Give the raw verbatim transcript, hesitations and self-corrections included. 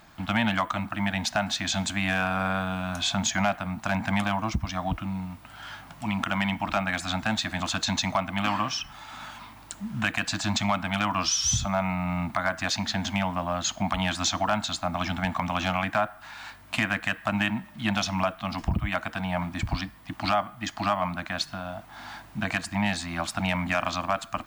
L'Ajuntament, allò que en primera instància se'ns havia sancionat amb trenta mil euros, doncs hi ha hagut un, un increment important d'aquesta sentència fins als set-cents cinquanta mil euros. D'aquests set-cents cinquanta mil euros se n'han pagat ja cinc-cents mil de les companyies d'assegurances, tant de l'Ajuntament com de la Generalitat. Queda aquest pendent i ens ha semblat doncs, oportú, ja que teníem, disposàvem d'aquests diners i els teníem ja reservats per